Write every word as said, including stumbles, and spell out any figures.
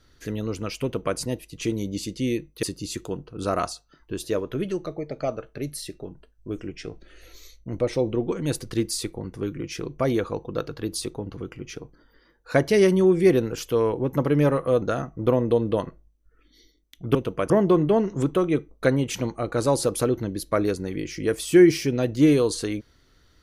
Если мне нужно что-то подснять в течение десяти-тридцати секунд за раз. То есть я вот увидел какой-то кадр, тридцать секунд, выключил. Пошел в другое место, тридцать секунд, выключил. Поехал куда-то, тридцать секунд, выключил. Хотя я не уверен, что... Вот, например, да, Дрон-Дон-Дон. Дрон-Дон-Дон в итоге в конечном оказался абсолютно бесполезной вещью. Я все еще надеялся и